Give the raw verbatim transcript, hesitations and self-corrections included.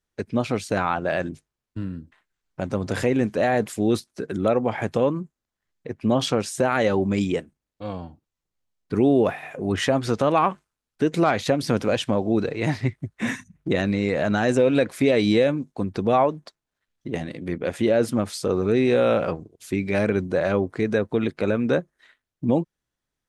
اتناشر ساعة على الأقل. امم. فأنت متخيل أنت قاعد في وسط الأربع حيطان اتناشر ساعة يوميا. اه. تروح والشمس طالعة، تطلع الشمس ما تبقاش موجودة يعني. يعني أنا عايز أقول لك في أيام كنت بقعد، يعني بيبقى في أزمة في الصيدلية أو في جرد أو كده كل الكلام ده.